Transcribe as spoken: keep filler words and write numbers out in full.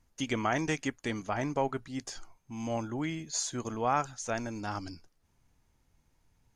Die Gemeinde gibt dem Weinbaugebiet Montlouis-sur-Loire seinen Namen.